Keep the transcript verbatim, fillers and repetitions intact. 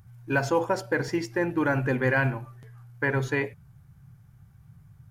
Las hojas persisten durante el verano, pero se